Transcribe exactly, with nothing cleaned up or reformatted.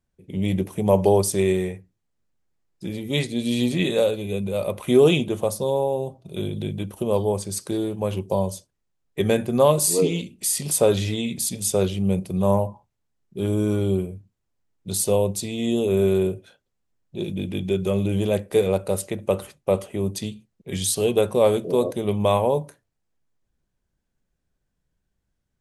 Oui, de prime abord, c'est, oui, je, je- je dis, a, a priori, de façon, euh, de, de prime abord, c'est ce que moi je pense. Et maintenant, Oui, si, s'il s'agit, s'il s'agit maintenant, euh, de sortir, euh, de, de, de, de- d'enlever la, ca- la casquette patri- patriotique, je serais d'accord avec toi que le Maroc,